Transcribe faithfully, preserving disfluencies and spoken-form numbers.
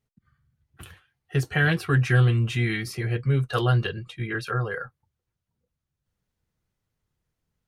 His parents were German Jews who had moved to London two years earlier.